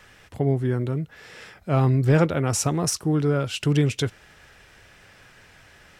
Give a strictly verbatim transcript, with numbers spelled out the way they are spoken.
Promovierenden, ähm, während einer Summer School der Studienstift